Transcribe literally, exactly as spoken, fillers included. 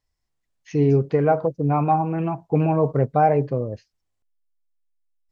Si usted la cocina más o menos, ¿cómo lo prepara y todo eso?